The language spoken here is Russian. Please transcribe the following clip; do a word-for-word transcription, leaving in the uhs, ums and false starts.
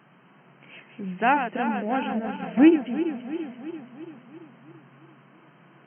Завтра можно выпить.